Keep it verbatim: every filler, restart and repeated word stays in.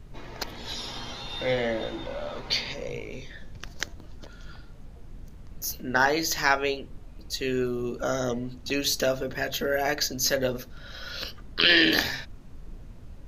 And okay, it's nice having to um, do stuff in Petrorax instead of